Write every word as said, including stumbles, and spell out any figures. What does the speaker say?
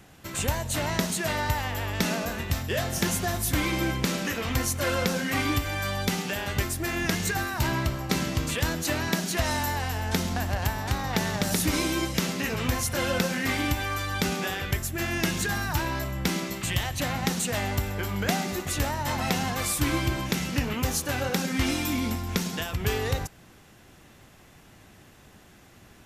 Try, try, try. It's just that sweet little mystery that makes me try, try, try, try. Sweet little mystery that makes me try, try, try, try. It makes me try. Sweet little mystery that makes